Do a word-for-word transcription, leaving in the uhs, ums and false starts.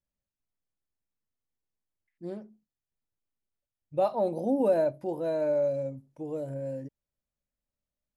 Hmm. Bah, en gros, euh, pour, euh, pour euh,